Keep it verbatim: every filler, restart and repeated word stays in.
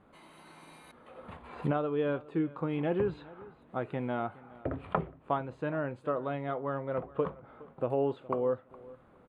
Now that we have two clean edges, I can uh, find the center and start laying out where I'm going to put the holes for